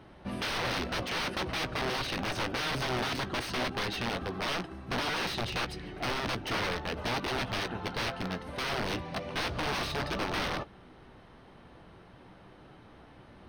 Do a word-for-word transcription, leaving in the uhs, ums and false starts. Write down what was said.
A joyful proclamation is a rousing musical celebration of the love, the relationships, and the joy that beat in the heart of the document. Finally, a proclamation to the world.